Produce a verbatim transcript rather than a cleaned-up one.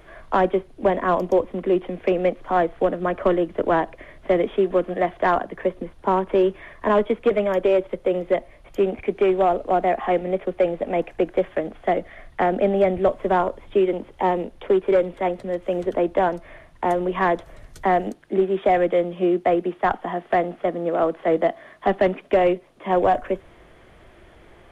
I just went out and bought some gluten-free mince pies for one of my colleagues at work so that she wasn't left out at the Christmas party. And I was just giving ideas for things that students could do while, while they're at home, and little things that make a big difference. So um, in the end, lots of our students um, tweeted in saying some of the things that they'd done. Um, we had um, Lizzie Sheridan, who babysat for her friend's seven-year-old so that her friend could go to her work Christmas